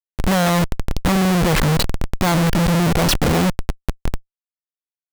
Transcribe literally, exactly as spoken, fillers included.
No, I'm indifferent. Gavin continued desperately.